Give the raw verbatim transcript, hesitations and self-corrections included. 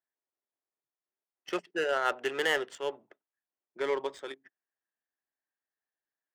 شُفت عبد المنعم اتصاب، جاله رباط صليبي؟